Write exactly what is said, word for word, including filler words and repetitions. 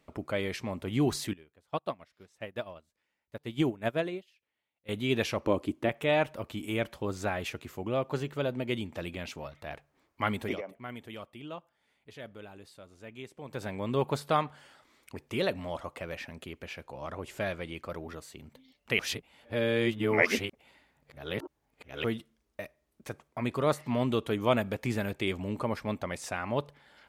apukája is mondta, hogy jó szülők, ez hatalmas közhely, de az. Tehát egy jó nevelés, egy édesapa, aki tekert, aki ért hozzá, és aki foglalkozik veled, meg egy intelligens Walter. Mármint, hogy, Atti, mármint, hogy Attila, és ebből áll össze az az egész. Pont ezen gondolkoztam, hogy tényleg marha kevesen képesek arra, hogy felvegyék a rózsaszínt. Tényleg, Jósi, hogy, tehát amikor azt mondod, hogy van ebbe tizenöt év munka, most mondtam egy számot,